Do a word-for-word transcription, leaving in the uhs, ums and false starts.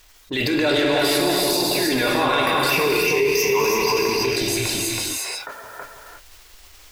Les deux derniers morceaux constituent une rare incursion de J X dans les musiques qui